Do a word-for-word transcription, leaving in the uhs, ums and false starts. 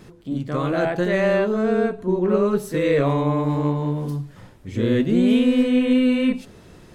Quittant la terre pour l'océan, je dis